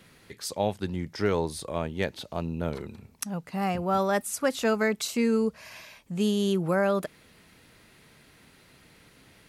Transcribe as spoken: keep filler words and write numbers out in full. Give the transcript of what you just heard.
of the new drills are yet unknown. Okay, well, let's switch over to the world